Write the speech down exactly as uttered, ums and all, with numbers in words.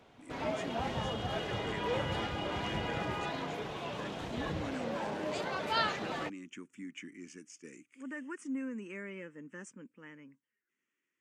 Financial future is at stake. Well, Doug, what's new in the area of investment planning?